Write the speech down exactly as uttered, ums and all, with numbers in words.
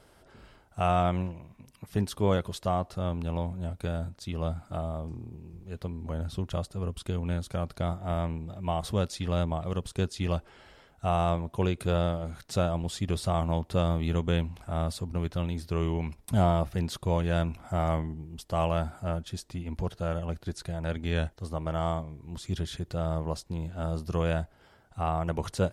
Finsko jako stát mělo nějaké cíle, je to moje součást Evropské unie, zkrátka má své cíle, má evropské cíle, kolik chce a musí dosáhnout výroby z obnovitelných zdrojů. Finsko je stále čistý importér elektrické energie, to znamená, musí řešit vlastní zdroje, a nebo chce